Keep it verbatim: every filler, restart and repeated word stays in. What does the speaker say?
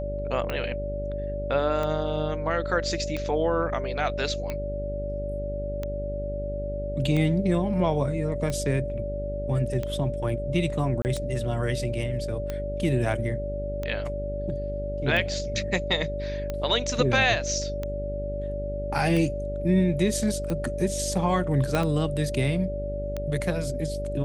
Well, anyway. Uh, Mario Kart sixty-four. I mean, not this one. Again, you know, I'm all, like I said, one at some point, Diddy Kong Racing is my racing game, so get it out of here. Yeah. Get Next, A Link to the get Past. I mm, this is a, this is a hard one because I love this game because it's.